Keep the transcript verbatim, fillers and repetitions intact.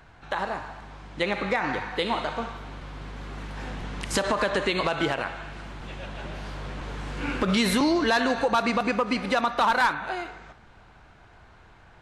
Tak haram. Jangan pegang je. Tengok tak apa. Siapa kata tengok babi haram? Pergi zoo lalu kok babi-babi-babi pejam mata haram. Eh.